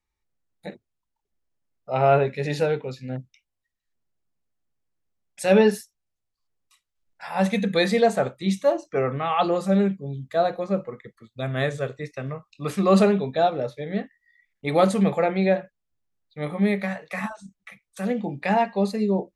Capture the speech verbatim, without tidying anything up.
Ah, de que sí sabe cocinar. ¿Sabes? Ah, es que te puedes decir las artistas, pero no, luego salen con cada cosa porque, pues, Dana es artista, ¿no? Luego luego salen con cada blasfemia. Igual su mejor amiga, su mejor amiga, ca- ca- ca- salen con cada cosa y digo,